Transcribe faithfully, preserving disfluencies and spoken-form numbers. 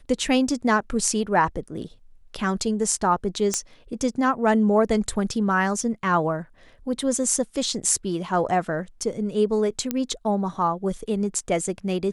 The train did not proceed rapidly. Counting the stoppages, it did not run more than twenty miles an hour, which was a sufficient speed, however, to enable it to reach Omaha within its designated